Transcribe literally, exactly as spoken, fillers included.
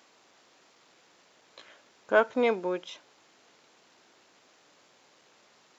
как нибудь